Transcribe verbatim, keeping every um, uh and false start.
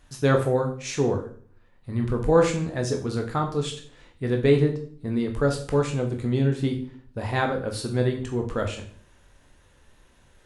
is therefore sure, and in proportion as it was accomplished, it abated in the oppressed portion of the community the habit of submitting to oppression.